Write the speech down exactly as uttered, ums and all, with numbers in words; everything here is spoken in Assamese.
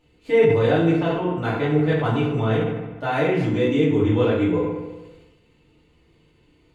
সেই ভয়াল নিশাটো নাকে মুখে পানী সোমাই তাইৰ যোগেদিয়ে গঢ়িব লাগিব।